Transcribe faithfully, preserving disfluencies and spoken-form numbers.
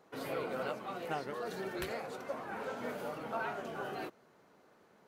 Going up? No, go.